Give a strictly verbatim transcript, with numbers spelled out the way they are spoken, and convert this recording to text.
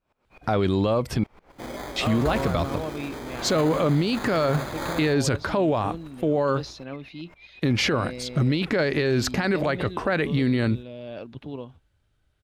I would love to know what you like about them. So Amica is a co-op for insurance. Amica is kind of like a credit union